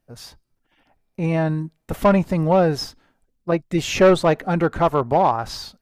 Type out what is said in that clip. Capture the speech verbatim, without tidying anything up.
this. And the funny thing was, like these shows like Undercover Boss